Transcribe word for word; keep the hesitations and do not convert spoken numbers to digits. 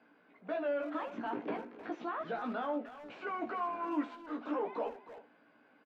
Ben er! Hi, schatje. Geslaagd? Ja, nou. Choco's! Krokom.